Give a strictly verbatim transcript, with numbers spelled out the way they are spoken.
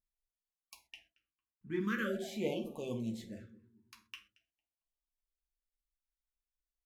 Dwe mar auchiel koyo ng'ich ga.